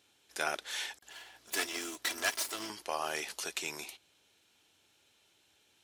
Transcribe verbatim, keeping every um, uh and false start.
that. Then you connect them by clicking